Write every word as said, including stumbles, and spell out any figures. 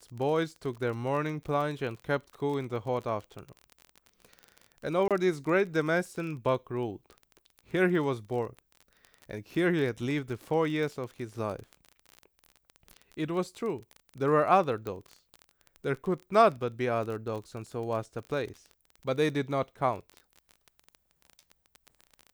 The boys took their morning plunge and kept cool in the hot afternoon. And over this great demesne Buck ruled. Here he was born, and here he had lived the four years of his life. It was true, there were other dogs. There could not but be other dogs on so vast a place, but they did not count.